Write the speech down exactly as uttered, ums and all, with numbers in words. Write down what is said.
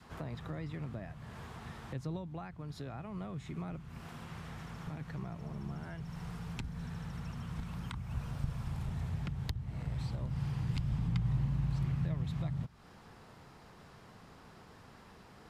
Thing's crazier than a bat. It's a little black one, so I don't know. She might have might have come out one of mine. Yeah, so see if they'll respect them.